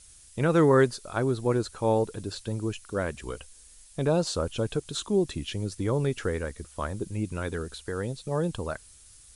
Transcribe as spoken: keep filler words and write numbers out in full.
In other words, I was what is called a distinguished graduate, and as such I took to school teaching as the only trade I could find that need neither experience nor intellect.